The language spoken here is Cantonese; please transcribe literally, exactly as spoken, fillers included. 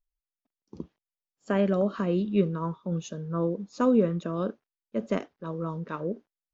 細佬喺元朗洪順路收養左一隻流浪狗